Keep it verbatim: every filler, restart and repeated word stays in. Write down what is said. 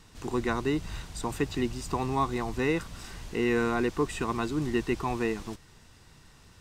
pour regarder, parce qu'en fait il existe en noir et en vert, et euh, à l'époque sur Amazon il était qu'en vert. Donc